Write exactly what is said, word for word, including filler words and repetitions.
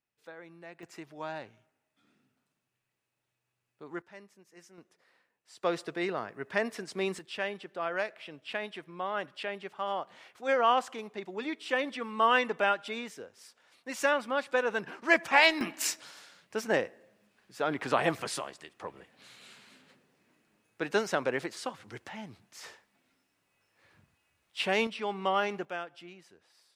a very negative way. But repentance isn't supposed to be like. Repentance means a change of direction, change of mind, a change of heart. If we're asking people, will you change your mind about Jesus? This sounds much better than repent, doesn't it? It's only because I emphasized it, probably. But it doesn't sound better if it's soft. Repent. Change your mind about Jesus.